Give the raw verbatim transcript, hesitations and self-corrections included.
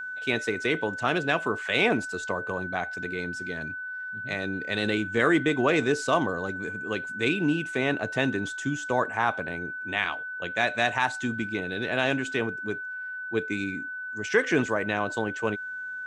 can't say it's April. The time is now for fans to start going back to the games again. Mm-hmm. And and in a very big way this summer, like like they need fan attendance to start happening now. Like that that has to begin. And and I understand with with with the restrictions right now, it's only twenty